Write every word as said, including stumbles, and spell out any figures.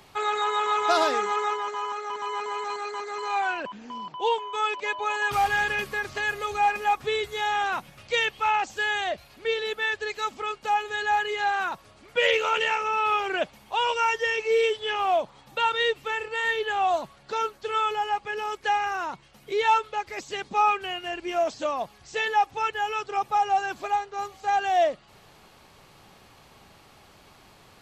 Un gol que puede valer el tercer lugar, La Piña. ¡Qué pase! Milimétrico frontal del área. ¡Bigoleador! ¡O galleguiño! David Ferreiro controla la pelota. Y anda que se pone nervioso. Se la pone al otro palo de Fran González.